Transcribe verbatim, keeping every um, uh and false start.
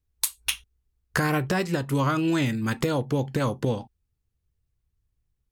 Karatac latwok angwen ma te opok te opok